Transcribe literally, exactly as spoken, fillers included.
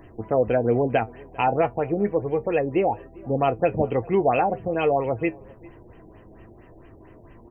Gustavo traer de vuelta a Rafa Juni, por supuesto la idea de marcharse a otro club, al Arsenal o algo así,